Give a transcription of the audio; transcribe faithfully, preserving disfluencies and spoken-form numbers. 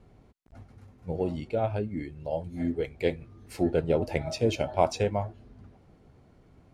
我依家喺元朗裕榮徑，附近有停車場泊車嗎